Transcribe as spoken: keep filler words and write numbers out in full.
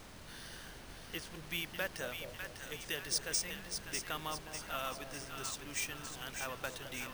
It would be better if they're discussing, they come up uh, with the, the solution and have a better deal.